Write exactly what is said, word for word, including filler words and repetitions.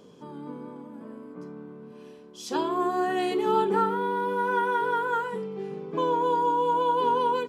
Shine your light on